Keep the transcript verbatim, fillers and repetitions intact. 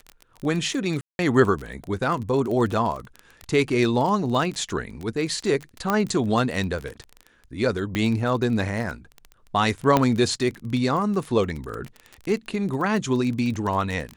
When shooting from a riverbank without boat or dog, take a long light string with a stick tied to one end of it, the other being held in the hand. By throwing this stick beyond the floating bird, it can gradually be drawn in.